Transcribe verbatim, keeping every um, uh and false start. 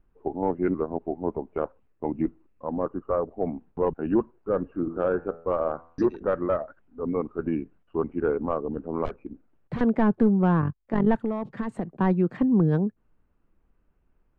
พวกเราเห็นแล้วพวกเราต้องจับต้องยึดเอามาศึกษาคมว่าให้หยุดการซื้อขายสัตว์ป่าหยุดการละดำเนินคดีส่วนที่ได้มากก็เป็นทำลายทิ้งท่านกล่าวตืมว่าการลักลอบค้าสัตว์ป่าอยู่ขั้นเหมือง